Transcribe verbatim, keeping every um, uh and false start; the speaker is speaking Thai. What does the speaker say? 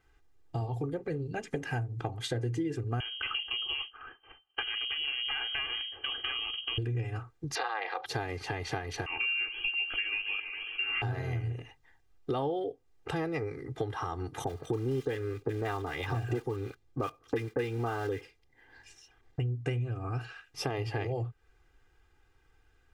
อ๋อคุณก็เป็นน่าจะเป็นทางของ strategy ส่วนมากเรื่อยๆเนาะใช่ครับใช่ใช่ใช่ใช่อ่ใช่าแล้วถ้างั้นอย่างผมถามของคุณนี่เป็นเป็นแนวไหนครัอ่าฮะบที่คุณแบบเต็งๆมาเลยเต็งๆเหรอใช่โอ้โหใช่